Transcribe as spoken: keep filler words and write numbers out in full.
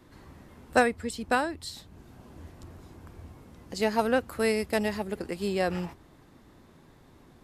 Very pretty boat. As you have a look, we're going to have a look at the um,